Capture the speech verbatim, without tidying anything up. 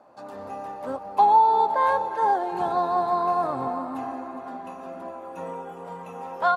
The old and the young.